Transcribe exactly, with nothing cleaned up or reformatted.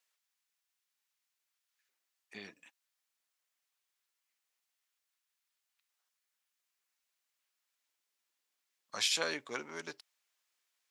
Eee Aşağı yukarı böyle